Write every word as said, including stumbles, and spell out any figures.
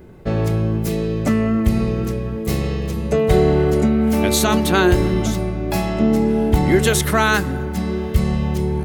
And sometimes you're just crying